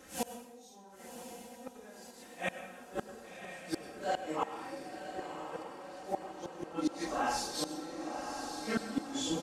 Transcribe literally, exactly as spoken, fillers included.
classes.